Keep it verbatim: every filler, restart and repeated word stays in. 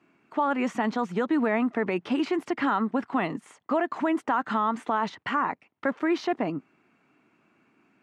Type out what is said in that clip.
Quality essentials you'll be wearing for vacations to come with Quince. Go to quince dot com slash pack for free shipping.